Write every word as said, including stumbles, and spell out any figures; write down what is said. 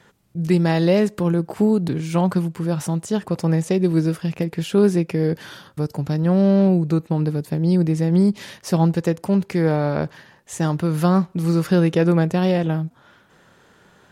des malaises, pour le coup, de gens que vous pouvez ressentir quand on essaye de vous offrir quelque chose et que votre compagnon ou d'autres membres de votre famille ou des amis se rendent peut-être compte que euh, c'est un peu vain de vous offrir des cadeaux matériels.